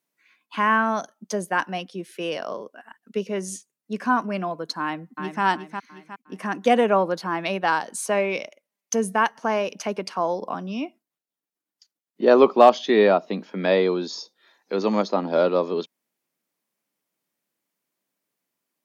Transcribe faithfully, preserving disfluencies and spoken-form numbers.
How does that make you feel? Because you can't win all the time. You can't, you can't, you can't, you can't get it all the time either. So does that play take a toll on you? Yeah, look, last year I think for me it was it was almost unheard of. It was